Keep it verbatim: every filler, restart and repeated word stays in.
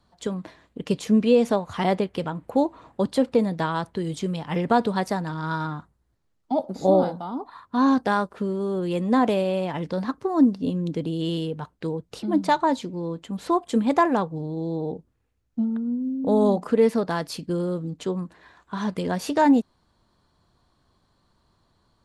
좀 이렇게 준비해서 가야 될 게 많고, 어쩔 때는 나 또 요즘에 알바도 하잖아. 어, 무슨 어. 알바? 아, 나 그 옛날에 알던 학부모님들이 막 또 팀을 음, 짜가지고 좀 수업 좀 해달라고. 어, 음, 그래서 나 지금 좀, 아, 내가 시간이